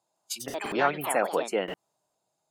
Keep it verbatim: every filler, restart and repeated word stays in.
请不要运载火箭。